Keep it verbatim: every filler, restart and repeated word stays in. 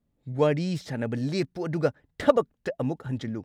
ꯋꯥꯔꯤ ꯁꯥꯅꯕ ꯂꯦꯞꯄꯨ ꯑꯗꯨꯒ ꯊꯕꯛꯇ ꯑꯃꯨꯛ ꯍꯟꯖꯤꯜꯂꯨ!